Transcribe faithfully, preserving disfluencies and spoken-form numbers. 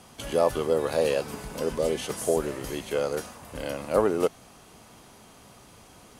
Jobs I've ever had. Everybody's supportive of each other, and I really look